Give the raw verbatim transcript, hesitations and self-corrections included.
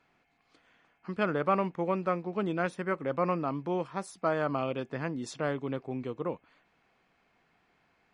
한편 레바논 보건당국은 이날 새벽 레바논 남부 하스바야 마을에 대한 이스라엘군의 공격으로